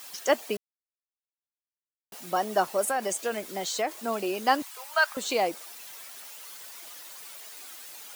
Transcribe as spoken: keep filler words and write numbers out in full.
ಇಷ್ಟೊತ್ತಿ ಬಂದ ಹೊಸ ರೆಸ್ಟೋರೆಂಟ್ನ ಶೆಫ್ ನೋಡಿ ನಂಗೆ ತುಂಬಾ ಖುಷಿ ಆಯ್ತು.